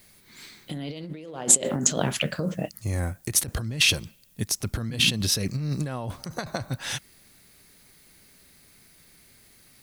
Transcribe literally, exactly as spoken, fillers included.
And I didn't realize it until after COVID. Yeah. It's the permission. It's the permission to say, mm, no.